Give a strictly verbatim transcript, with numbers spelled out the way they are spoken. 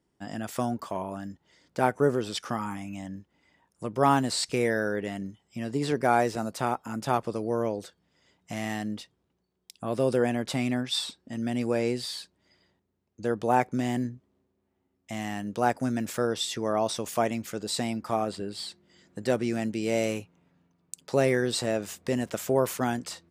in a phone call, and Doc Rivers is crying, and LeBron is scared, and you know these are guys on the top on top of the world, and although they're entertainers in many ways, they're black men and black women first who are also fighting for the same causes. The W N B A players have been at the forefront